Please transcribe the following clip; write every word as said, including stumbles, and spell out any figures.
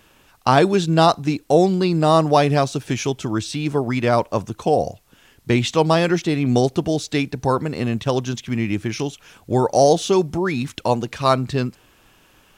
I was not the only non-White House official to receive a readout of the call. Based on my understanding, multiple State Department and intelligence community officials were also briefed on the content.